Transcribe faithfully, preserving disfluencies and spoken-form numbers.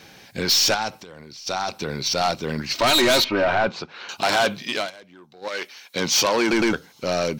And it sat there and it sat there and it sat there. And finally yesterday I had I had I had your boy and Sully uh,